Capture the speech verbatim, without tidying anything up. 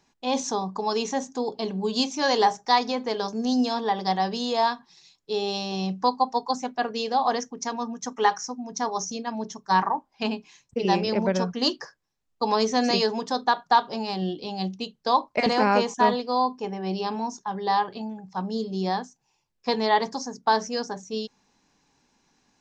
Eso, como dices tú, el bullicio de las calles, de los niños, la algarabía, eh, poco a poco se ha perdido. Ahora escuchamos mucho claxon, mucha bocina, mucho carro y Sí, también es mucho verdad. clic. Como dicen Sí, ellos, mucho tap tap en el, en el TikTok. Creo que es exacto. algo que deberíamos hablar en familias, generar estos espacios así